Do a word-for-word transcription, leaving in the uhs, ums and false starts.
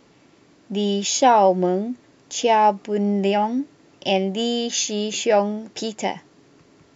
Lee Shao Meng Chia Boon Leong and Lee Shih Shiong Peter